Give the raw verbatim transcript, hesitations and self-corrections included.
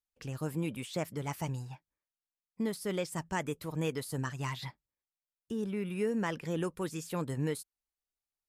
les revenus du chef de la famille, ne se laissa pas détourner de ce mariage. Il eut lieu malgré l'opposition de Monsieur